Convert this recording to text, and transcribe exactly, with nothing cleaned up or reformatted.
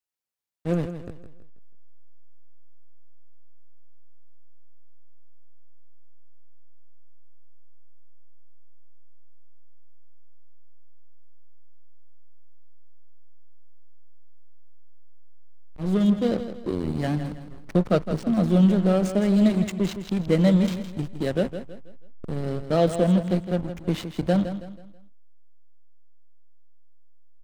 Evet. Az önce e, yani çok haklısın. Az önce Galatasaray yine üç beş ikiyi denemiş ilk yarı. E, daha sonra tekrar üç beş ikiden